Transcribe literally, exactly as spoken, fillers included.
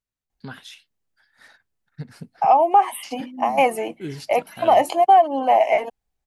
محشي. او محشي عادي. قشطة، كده حلو. ناقص لنا